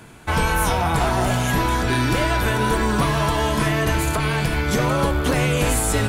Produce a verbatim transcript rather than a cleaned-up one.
Live in the moment and find your place in